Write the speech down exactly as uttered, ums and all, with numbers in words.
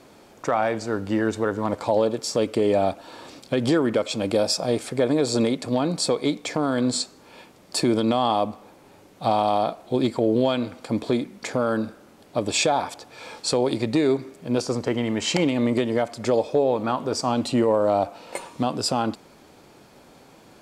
drives or gears, whatever you want to call it. It's like a, uh, a gear reduction, I guess. I forget, I think this is an eight to one. So eight turns to the knob uh, will equal one complete turn of the shaft. So what you could do, and this doesn't take any machining, I mean, again, you have to drill a hole and mount this onto your, uh, mount this on